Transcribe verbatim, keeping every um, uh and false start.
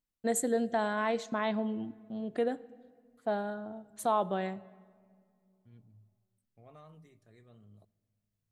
الناس اللي انت عايش معاهم وكده، فصعبة يعني. م- م. هو انا عندي تقريبا